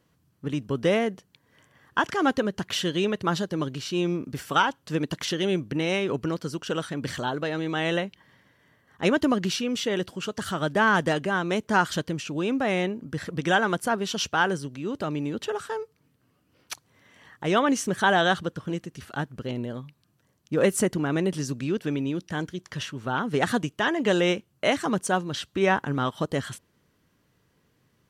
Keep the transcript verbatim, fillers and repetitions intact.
ולהתבודד? עד כמה אתם מתקשרים את מה שאתם מרגישים בפרט, ומתקשרים עם בני או בנות הזוג שלכם בכלל בימים האלה? האם אתם מרגישים שלתחושות החרדה, הדאגה, המתח שאתם שרויים בהן, בגלל המצב יש השפעה על הזוגיות או המיניות שלכם? היום אני שמחה לארח בתוכנית את יפעת ברנר, יועצת ומאמנת לזוגיות ומיניות טנטרית קשובה, ויחד איתה נגלה איך המצב משפיע על מערכות היחסים.